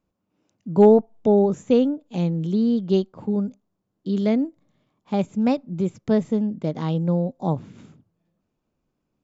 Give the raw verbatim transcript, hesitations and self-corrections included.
Goh Poh Seng and Lee Geck Hoon Ellen has met this person that I know of